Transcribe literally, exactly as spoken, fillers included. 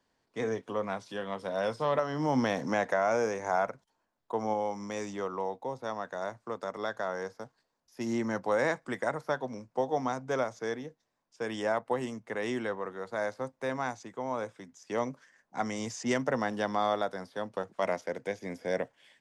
que de clonación. O sea, eso ahora mismo me, me acaba de dejar como medio loco, o sea, me acaba de explotar la cabeza. Si me puedes explicar, o sea, como un poco más de la serie, sería pues increíble, porque, o sea, esos temas así como de ficción, a mí siempre me han llamado la atención, pues para serte sincero.